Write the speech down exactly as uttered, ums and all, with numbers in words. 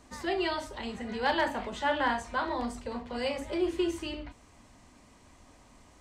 sueños, a incentivarlas, a apoyarlas, vamos, que vos podés. Es difícil,